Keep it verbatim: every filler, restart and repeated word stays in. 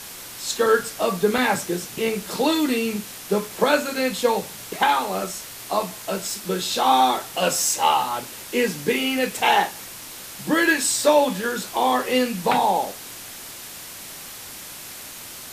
skirts of Damascus, including the presidential palace of Bashar Assad, is being attacked. British soldiers are involved.